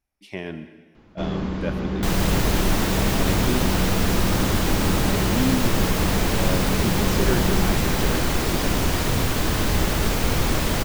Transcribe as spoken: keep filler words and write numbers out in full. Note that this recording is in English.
can um, definitely consider your